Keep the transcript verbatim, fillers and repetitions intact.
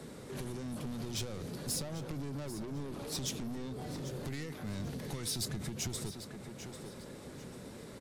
поведението на държавата. Само преди една година всички ние приехме кой с какви чувства